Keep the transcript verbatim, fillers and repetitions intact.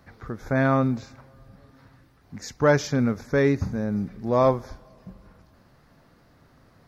profound expression of faith and love